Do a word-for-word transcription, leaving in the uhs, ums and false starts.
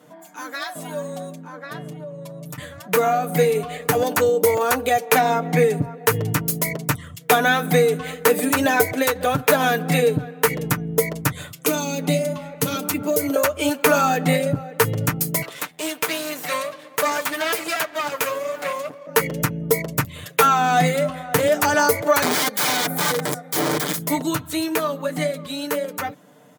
Brave, I won't go but and get copy. Panave, if you in a play, don't turn it. Claude, my people know in Claude. In Pizzo, but you not hear about Roro. Aye, they all are projects. Google team on with a guinea.